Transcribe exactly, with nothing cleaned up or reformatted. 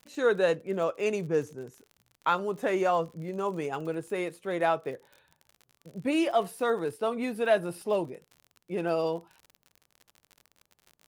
sure that, you know, any business, I'm going to tell y'all, you know me, I'm going to say it straight out there. Be of service. Don't use it as a slogan, you know.